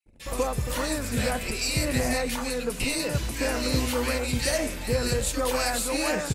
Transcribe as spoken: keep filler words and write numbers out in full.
Fuck friends, you got the end to have you in the pen. Family on the rainy day, they'll let your ass in.